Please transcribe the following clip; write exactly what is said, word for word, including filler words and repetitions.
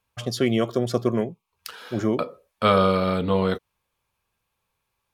něco jiného k tomu Saturnu? Můžu? Uh, no, jak